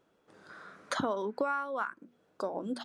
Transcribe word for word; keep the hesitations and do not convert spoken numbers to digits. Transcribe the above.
土瓜灣港鐵